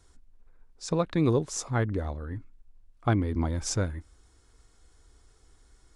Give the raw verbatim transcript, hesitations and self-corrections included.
Selecting a little side gallery, I made my essay.